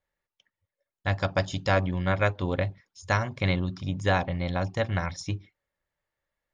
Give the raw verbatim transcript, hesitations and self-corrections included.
La capacità di un narratore sta anche nell'utilizzare e nell'alternarsi